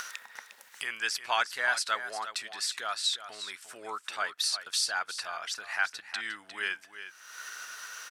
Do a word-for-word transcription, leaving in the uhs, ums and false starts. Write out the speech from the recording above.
In this podcast, I want to discuss only four types of sabotage that have to do with